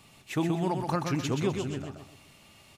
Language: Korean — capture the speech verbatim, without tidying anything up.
현금으로 북한을 준 적이 없습니다.